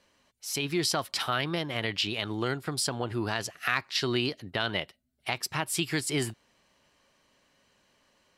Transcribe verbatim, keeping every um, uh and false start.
Save yourself time and energy and learn from someone who has actually done it. Expat Secrets is